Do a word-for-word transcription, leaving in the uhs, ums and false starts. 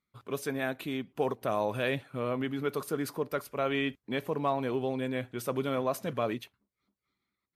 proste nejaký portál, hej. My by sme to chceli skôr tak spraviť neformálne, uvoľnene, že sa budeme vlastne baviť.